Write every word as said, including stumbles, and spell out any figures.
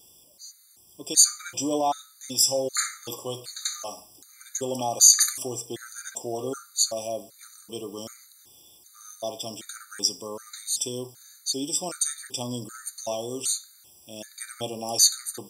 Okay, drill out these holes really quick. Uh, drill them out a fourth big quarter. So I have a bit of room. A lot of times you use a burr too. So you just want to take your tongue and pliers and get a nice